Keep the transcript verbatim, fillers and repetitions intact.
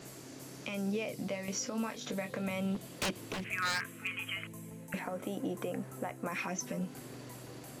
and yet there is so much to recommend if you are religious, healthy eating, like my husband.